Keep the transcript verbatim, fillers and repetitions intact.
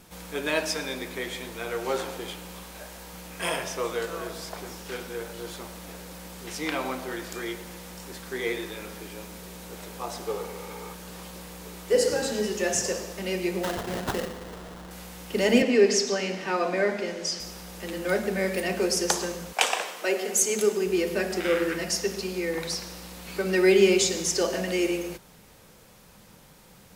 And that's an indication that it was a fission. So there, there's, there, there, there's some, the xenon one thirty-three is created in a fission. That's a possibility. This question is addressed to any of you who want to benefit. Can any of you explain how Americans and the North American ecosystem might conceivably be affected over the next fifty years from the radiation still emanating